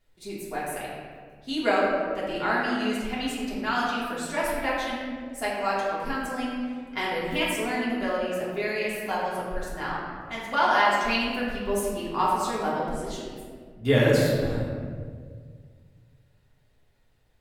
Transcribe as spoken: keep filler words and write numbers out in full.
Institute's website. He wrote that the Army used HemiSync technology for stress reduction, psychological counseling, and enhanced learning abilities of various levels of personnel, as well as training for people seeking officer-level positions. Yeah, that's...